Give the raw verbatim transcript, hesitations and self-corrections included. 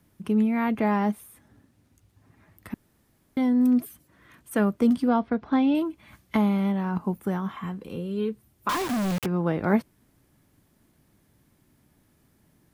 Give me your address. So thank you all for playing, and uh, hopefully I'll have a five giveaway or